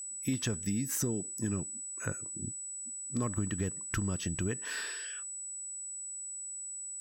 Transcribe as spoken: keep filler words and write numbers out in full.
each of these. So, you know, uh, not going to get too much into it.